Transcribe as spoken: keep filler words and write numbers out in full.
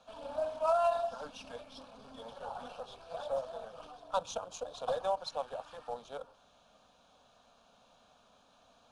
Outstretched, you know, that's, that's all, you know. I'm, I'm straight today, they obviously have got a few boys yet.